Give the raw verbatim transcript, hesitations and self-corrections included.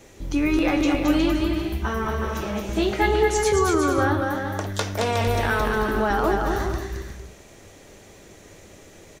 Deary, I do believe, um, and I think her name's Tualula, and, um, well,